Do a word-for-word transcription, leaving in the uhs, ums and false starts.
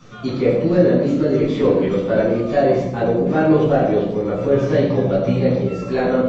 y que actúa en la misma dirección que los paramilitares al ocupar los barrios por la fuerza y combatir a quienes claman